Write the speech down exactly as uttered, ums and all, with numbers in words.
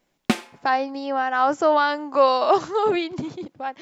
find me one I also want go we need one